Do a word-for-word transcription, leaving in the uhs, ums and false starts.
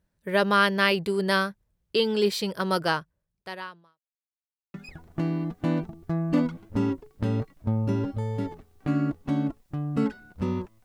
ꯔꯃꯥꯅꯥꯏꯗꯨꯅ ꯏꯪ ꯂꯤꯁꯤꯡ ꯑꯃꯒ ꯇꯔꯥꯃꯥꯄꯜ